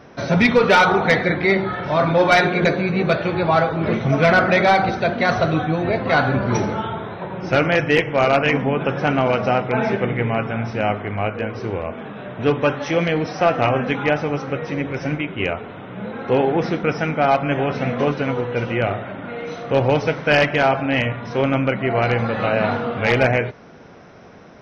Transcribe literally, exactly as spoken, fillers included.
सभी को जागरूक रह करके और मोबाइल की गतिविधि बच्चों के बारे में उनको समझाना पड़ेगा कि इसका क्या सदुपयोग है, क्या दुरुपयोग है। सर मैं देख पा रहा था एक बहुत अच्छा नवाचार प्रिंसिपल के माध्यम से, आपके माध्यम से हुआ, जो बच्चियों में उत्साह था और जिज्ञासा बस बच्ची ने प्रश्न भी किया, तो उस प्रश्न का आपने बहुत संतोषजनक उत्तर दिया। तो हो सकता है कि आपने सौ नंबर के बारे में बताया, महिला है